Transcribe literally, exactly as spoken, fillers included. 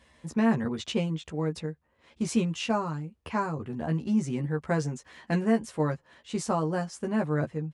His manner was changed towards her. He seemed shy, cowed, and uneasy in her presence, and thenceforth she saw less than ever of him.